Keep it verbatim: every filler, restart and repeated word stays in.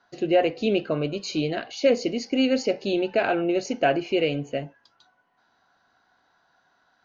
studiare chimica o medicina, scelse di iscriversi a chimica all'Università di Firenze.